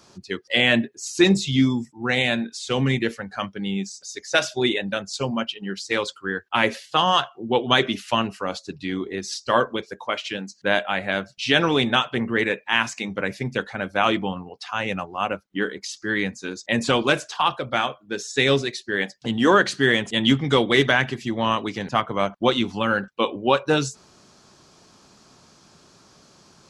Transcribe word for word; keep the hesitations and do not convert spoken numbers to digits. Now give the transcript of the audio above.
to. And since you've ran so many different companies successfully and done so much in your sales career, I thought what might be fun for us to do is start with the questions that I have generally not been great at asking, but I think they're kind of valuable and will tie in a lot of your experiences. And so let's talk about the sales experience. In your experience, and you can go way back if you want, we can talk about what you've learned, but what does